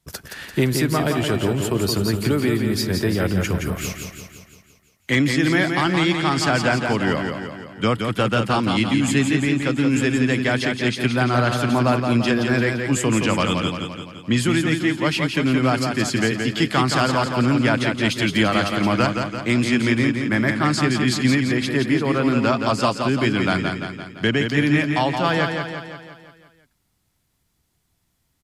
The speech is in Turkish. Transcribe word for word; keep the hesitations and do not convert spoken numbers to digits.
Emzirme ayrıca doğum sonrasında kilo verilmesine de yardımcı oluyor. Emzirme anneyi kanserden koruyor. Dört kıtada tam yedi yüz elli bin kadın üzerinde gerçekleştirilen araştırmalar incelenerek bu sonuca varıldı. Missouri'deki Washington Üniversitesi ve iki Kanser Vakfı'nın gerçekleştirdiği araştırmada emzirmenin meme kanseri riskini beşte bir oranında azalttığı belirlendi. Bebeklerini altı aya